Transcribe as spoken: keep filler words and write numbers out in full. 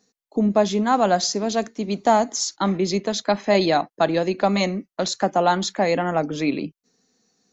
Compaginava les seves activitats amb visites que feia, periòdicament, als catalans que eren a l'exili.